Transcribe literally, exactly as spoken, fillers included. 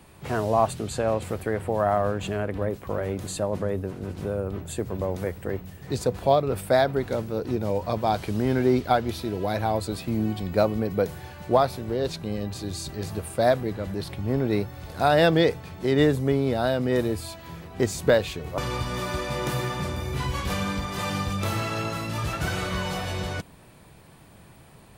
kind of lost themselves for three or four hours, you know, had a great parade and celebrated the, the, the Super Bowl victory. It's a part of the fabric of the, you know, of our community. Obviously the White House is huge and government, but Washington Redskins is, is the fabric of this community. I am it. It is me. I am it. It's, it's special.